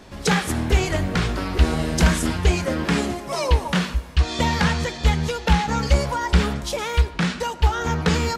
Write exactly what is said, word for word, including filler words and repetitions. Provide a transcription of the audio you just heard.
Just beat it, just beat it. They like to get you, better leave while you can. Don't wanna be a